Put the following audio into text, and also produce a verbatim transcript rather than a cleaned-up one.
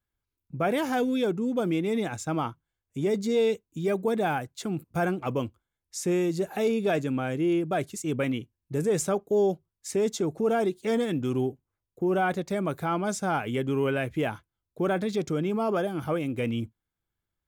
Bari Habu ya duba menene a sama, ya je ya gwada cin farin abin, sai ya ji ai gajimare ba kitse ba ne, da zai sauko sai ya ce kura riƙe ni in duro, kura ta taimaka masa ya duro lafiya, kura ta ce to ni ma bari in hau in gani.